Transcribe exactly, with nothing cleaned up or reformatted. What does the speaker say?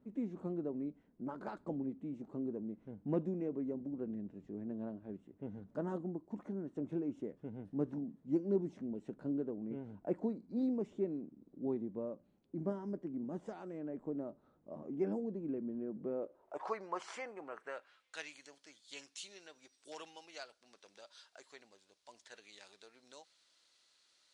iti su khanggadamni naga community su khanggadamni madune ba yambu ranendra su hena ngarang haibse kana gum khutkhana changchalaise madu yeknabu sing ma khanggadamni ai koi i masen oiriba ima amatagi masane na koina yelhongdagi lemene ba ai masen gi marakta kari gi dawta yengthine na gi poram ma yalakpa matamda ai koina madu pangthar gi yagadori no